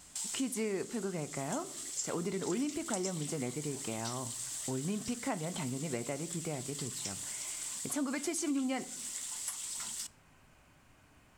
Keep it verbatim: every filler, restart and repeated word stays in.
퀴즈 풀고 갈까요? 자, 오늘은 올림픽 관련 문제 내드릴게요. 올림픽 하면 당연히 메달을 기대하게 되죠. 천구백칠십육 년